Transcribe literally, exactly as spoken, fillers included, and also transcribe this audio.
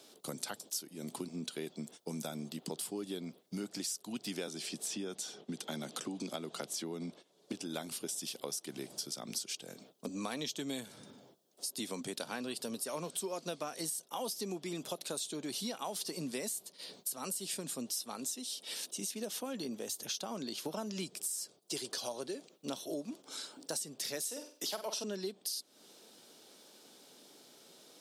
Kontakt zu ihren Kunden treten, um dann die Portfolien möglichst gut diversifiziert mit einer klugen Allokation mittellangfristig ausgelegt zusammenzustellen. Und meine Stimme, Steve und Peter Heinrich, damit sie auch noch zuordnerbar ist, aus dem mobilen Podcast-Studio hier auf der Invest zwanzig fünfundzwanzig. Sie ist wieder voll, die Invest. Erstaunlich. Woran liegt's? Die Rekorde nach oben? Das Interesse? Ich habe auch schon erlebt,